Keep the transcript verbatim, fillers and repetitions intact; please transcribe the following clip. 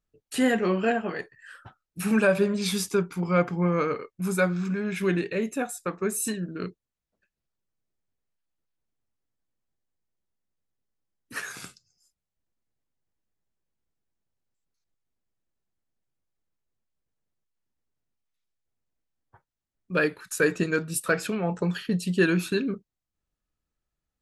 Quelle horreur, mais vous me l'avez mis juste pour, euh, pour euh, vous avez voulu jouer les haters, c'est pas possible. Bah écoute, ça a été une autre distraction, m'entendre critiquer le film.